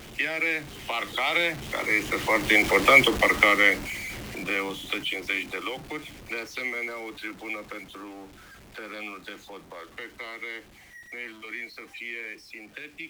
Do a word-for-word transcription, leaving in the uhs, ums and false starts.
Iare, parcare, care este foarte important, o parcare de o sută cincizeci de locuri. De asemenea, o tribună pentru terenul de fotbal, pe care ne dorim să fie sintetic,